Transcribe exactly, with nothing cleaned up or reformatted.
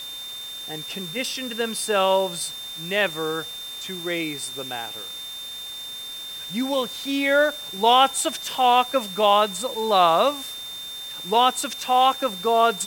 and conditioned themselves never to raise the matter. You will hear lots of talk of God's love, lots of talk of God's